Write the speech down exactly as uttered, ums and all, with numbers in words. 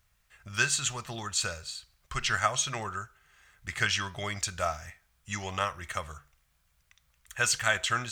This is what the Lord says. Put your house in order, because you are going to die. You will not recover. Hezekiah turned